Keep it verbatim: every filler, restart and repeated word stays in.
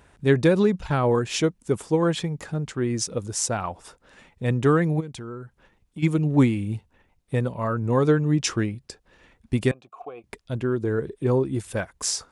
Their deadly power shook the flourishing countries of the South, and during winter, even we, in our northern retreat, began to quake under their ill effects.